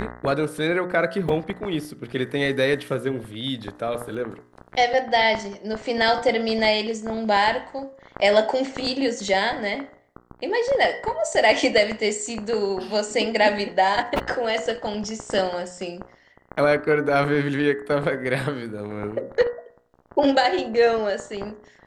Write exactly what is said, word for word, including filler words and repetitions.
o Adam Sandler é o cara que rompe com isso, porque ele tem a ideia de fazer um vídeo e tal, você lembra? É verdade. No final termina eles num barco, ela com filhos já, né? Imagina, como será que deve ter sido você engravidar com essa condição, assim? Ela acordava e via que tava grávida, mano. Com um barrigão, assim.